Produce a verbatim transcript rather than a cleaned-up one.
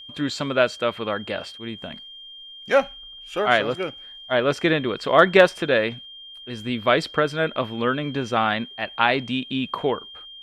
through some of that stuff with our guest. What do you think? Yeah, sure. All right, let's, good. All right, let's get into it. So our guest today is the Vice President of Learning Design at I D E Corp.